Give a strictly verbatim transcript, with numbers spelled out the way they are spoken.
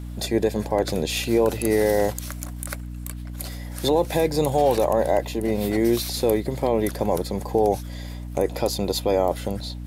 two different parts in the shield here. There's a lot of pegs and holes that aren't actually being used, so you can probably come up with some cool like custom display options.